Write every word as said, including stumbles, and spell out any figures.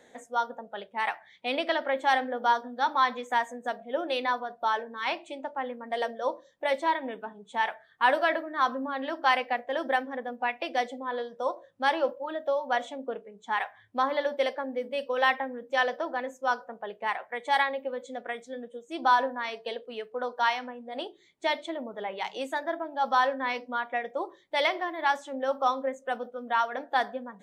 స్వాగతం పలికారు. ఎన్నికల ప్రచారంలో భాగంగా మాజీ శాసనసభ్యులు నేనావత్ బాలు నాయక్ చింతపల్లి మండలంలో ప్రచారం నిర్వహించారు. అడుగడుగున అభిమానులు కార్యకర్తలు బ్రహ్మరథం పట్టి గజమాలలతో మరియు పూలతో వర్షం కురిపించారు. మహిళలు తిలకం దిద్ది కోలాటం నృత్యాలతో ఘన స్వాగతం పలికారు. ప్రచారానికి వచ్చిన ప్రజలను చూసి బాలు నాయక్ గెలుపు ఎప్పుడో ఖాయమైందని చర్చలు మొదలయ్యాయి. ఈ సందర్భంగా బాలు నాయక్ మాట్లాడుతూ తెలంగాణ రాష్ట్రంలో కాంగ్రెస్ ప్రభుత్వం రావడం తథ్యమన్నారు.